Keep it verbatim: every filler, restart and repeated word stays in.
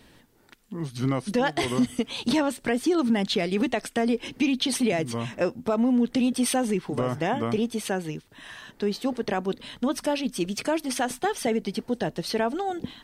С двенадцатого да? года. Я вас спросила вначале, и вы так стали перечислять. Да. По-моему, третий созыв у да, вас, да? да? Третий созыв. То есть опыт работы. Ну вот скажите, ведь каждый состав Совета депутатов все равно он